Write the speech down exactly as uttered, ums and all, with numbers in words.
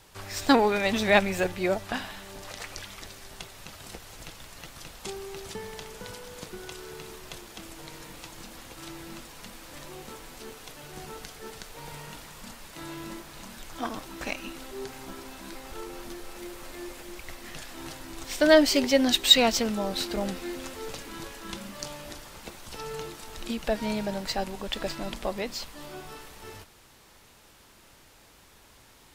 Znowu by mnie drzwiami zabiła. Okej. Zastanawiam się, gdzie nasz przyjaciel monstrum. I pewnie nie będę musiała długo czekać na odpowiedź.